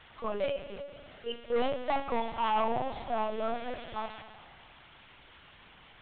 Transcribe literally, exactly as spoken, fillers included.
colegio y cuenta con aún salones más